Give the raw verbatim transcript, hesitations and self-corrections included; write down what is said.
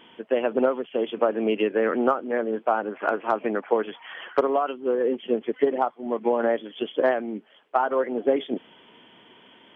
that they have been overstated by the media. They are not nearly as bad as, as has been reported. But a lot of the incidents that did happen were born out of just um, bad organisation.